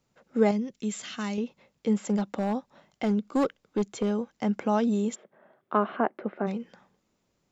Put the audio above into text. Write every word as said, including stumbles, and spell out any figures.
Rent is high in Singapore and good retail employees are hard to find.